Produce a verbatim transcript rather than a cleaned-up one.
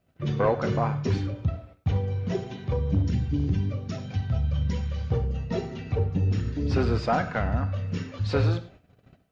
Broken box. This is a sidecar. This is